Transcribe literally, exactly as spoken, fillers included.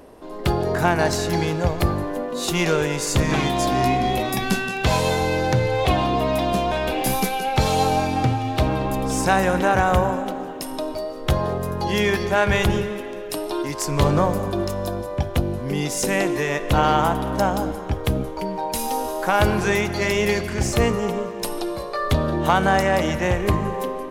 悲しみの白いスーツさよならを言うためにいつもの店で会った感づいているくせに華やいでる